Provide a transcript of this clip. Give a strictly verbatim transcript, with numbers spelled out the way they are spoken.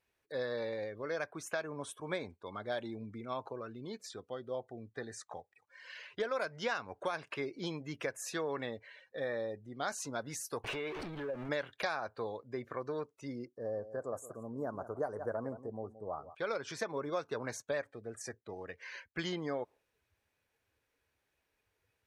eh, voler acquistare uno strumento, magari un binocolo all'inizio, poi dopo un telescopio. E allora diamo qualche indicazione eh, di massima, visto che il mercato dei prodotti eh, per l'astronomia amatoriale è veramente molto ampio. Allora ci siamo rivolti a un esperto del settore, Plinio